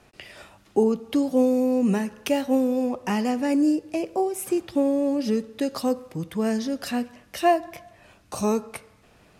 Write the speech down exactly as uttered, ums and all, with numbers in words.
Au touron, macaron, à la vanille et au citron, je te croque, pour toi je craque, craque, croque.